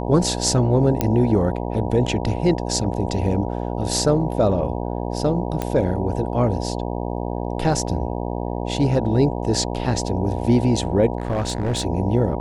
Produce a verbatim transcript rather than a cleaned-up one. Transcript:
Once some woman in New York had ventured to hint something to him of some fellow, some affair with an artist. Caston. She had linked this Caston with Vivi's Red Cross nursing in Europe.